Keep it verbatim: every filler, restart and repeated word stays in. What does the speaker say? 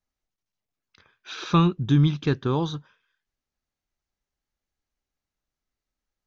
Fin deux mille quatorze.